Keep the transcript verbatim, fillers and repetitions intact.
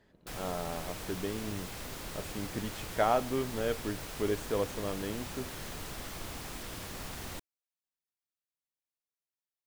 a, a ser bem assim, criticado, né, por, por esse relacionamento.